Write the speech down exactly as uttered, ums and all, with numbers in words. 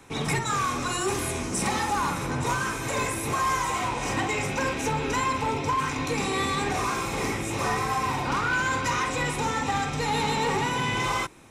Come on, boots, step up, walk this way. And these boots are meant for walking. Walk this way. Oh, that's just what the thing.